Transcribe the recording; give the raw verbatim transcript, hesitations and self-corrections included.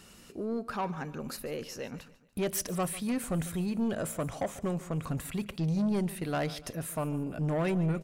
E U kaum handlungsfähig sind. Jetzt war viel von Frieden, von Hoffnung, von Konfliktlinien, vielleicht von neuen Möglichkeiten